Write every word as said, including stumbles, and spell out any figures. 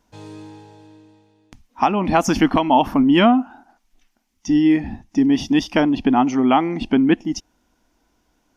Hallo und herzlich willkommen auch von mir. Die, die mich nicht kennen, ich bin Angelo Lang, ich bin Mitglied